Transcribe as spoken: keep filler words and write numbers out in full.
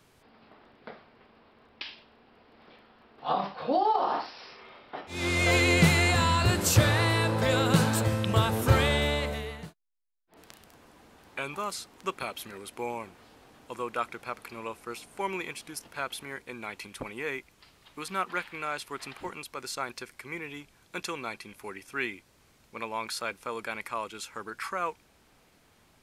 Of course! We are the champions, my friend. And thus, the Pap smear was born. Although Doctor Papacanolo first formally introduced the Pap smear in nineteen twenty-eight, it was not recognized for its importance by the scientific community until nineteen forty-three, when alongside fellow gynecologist Herbert Trout,